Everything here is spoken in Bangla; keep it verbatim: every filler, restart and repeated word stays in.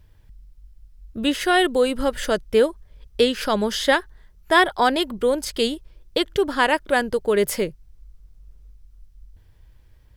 বিষয়ের বৈভব সত্ত্বেও এই সমস্যা তাঁর অনেক ব্রোঞ্চকেই একটু ভারাক্রান্ত করেছে